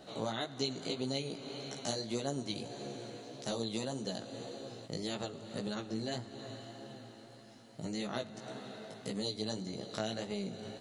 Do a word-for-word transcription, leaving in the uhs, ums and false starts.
وعبد ابني الجلندي أو الجلندة، جعفر بن عبد الله عندي عبد ابن الجلندي قال في